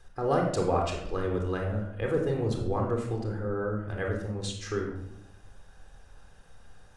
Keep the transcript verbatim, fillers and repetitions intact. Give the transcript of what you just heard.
I liked to watch it play with Lena. Everything was wonderful to her, and everything was true.